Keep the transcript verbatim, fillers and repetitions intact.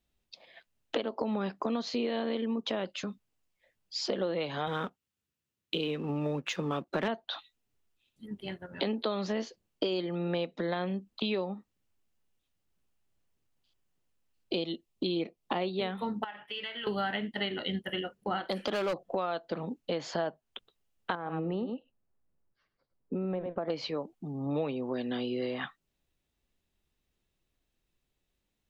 Pero como es conocida del muchacho, se lo deja eh, mucho más barato. Entiendo. Entonces, él me planteó el ir allá. Compartir el lugar entre, lo, entre los cuatro. Entre los cuatro, exacto. A mí me pareció muy buena idea.